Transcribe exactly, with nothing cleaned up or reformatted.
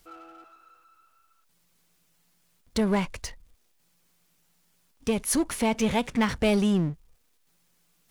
Direct. Der Zug fährt direkt nach Berlin.